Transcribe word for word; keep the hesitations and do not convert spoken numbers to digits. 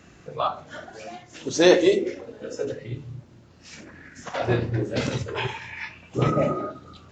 يطلع وسيأتي